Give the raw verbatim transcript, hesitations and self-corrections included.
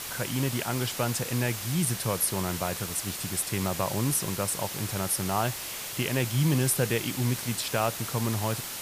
Ukraine, die angespannte Energiesituation ein weiteres wichtiges Thema bei uns und das auch international. Die Energieminister der E U-Mitgliedstaaten kommen heute